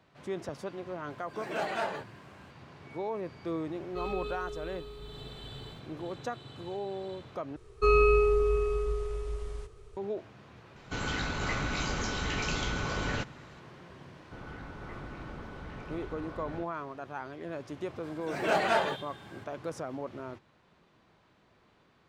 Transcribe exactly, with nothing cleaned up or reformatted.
chuyên sản xuất những cái hàng cao cấp. Gỗ thì từ những nhóm một A trở lên, gỗ chắc, gỗ cẩm, gỗ gụ. Quý vị có nhu cầu mua hàng hoặc đặt hàng hãy liên hệ trực tiếp cho chúng tôi hoặc tại cơ sở một là